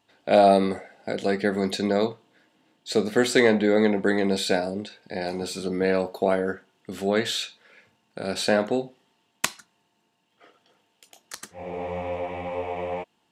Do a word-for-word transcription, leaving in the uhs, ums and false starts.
um, I'd like everyone to know. So the first thing I do, I'm going to bring in a sound, and this is a male choir voice uh, sample.